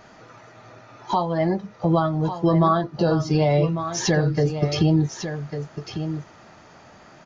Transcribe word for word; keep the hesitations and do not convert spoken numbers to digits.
Holland, along with Lamont Dozier, served as the team's served as the team's